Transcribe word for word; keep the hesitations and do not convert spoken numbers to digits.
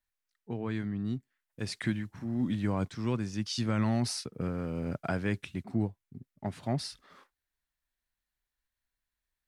au Royaume-Uni, est-ce que du coup, il y aura toujours des équivalences euh, avec les cours en France?